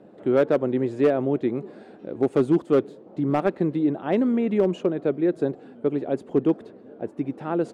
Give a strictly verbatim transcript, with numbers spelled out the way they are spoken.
gehört habe und die mich sehr ermutigen, wo versucht wird, die Marken, die in einem Medium schon etabliert sind, wirklich als Produkt, als digitales